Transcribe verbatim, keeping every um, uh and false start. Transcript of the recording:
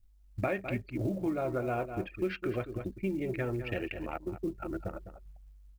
Bald gibt's Rucola-Salat mit frisch gewaschenen Pinienkernen, Cherrytomaten und Parmesan.